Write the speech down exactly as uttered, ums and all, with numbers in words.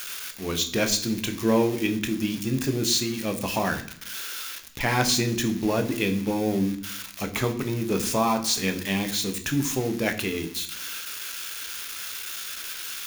was destined to grow into the intimacy of the heart, pass into blood and bone, accompany the thoughts and acts of two full decades,